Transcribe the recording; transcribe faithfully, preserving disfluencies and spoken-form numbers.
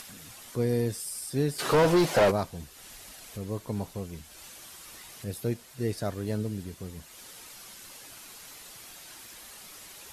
Pues es hobby, trabajo. Lo veo como hobby. Estoy desarrollando un videojuego.